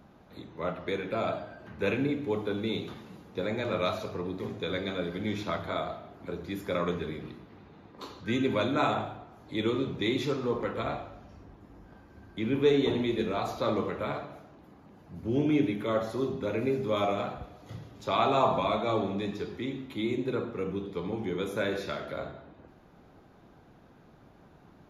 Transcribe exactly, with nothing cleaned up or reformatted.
వాటి పేరిట ధరణి పోర్టల్ని తెలంగాణ రాష్ట్ర ప్రభుత్వం తెలంగాణ రెవెన్యూ శాఖ మరి తీసుకురావడం జరిగింది. దీనివల్ల ఈరోజు దేశంలో పట ఇరవై ఎనిమిది రాష్ట్రాల్లో పట భూమి రికార్డ్స్ ధరణి ద్వారా చాలా బాగా ఉందని చెప్పి కేంద్ర ప్రభుత్వము వ్యవసాయ శాఖ